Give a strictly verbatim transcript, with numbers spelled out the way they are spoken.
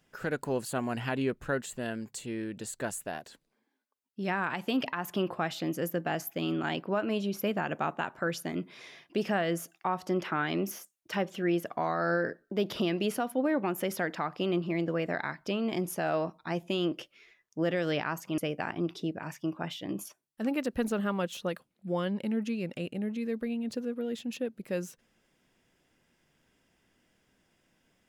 critical of someone, how do you approach them to discuss that? Yeah, I think asking questions is the best thing. Like, what made you say that about that person? Because oftentimes type threes are, they can be self-aware once they start talking and hearing the way they're acting. And so I think literally asking, say that and keep asking questions. I think it depends on how much like one energy and eight energy they're bringing into the relationship, because